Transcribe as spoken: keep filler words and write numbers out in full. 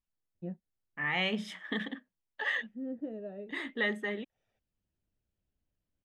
أيوة. عاش. رأيك. لا سهلين.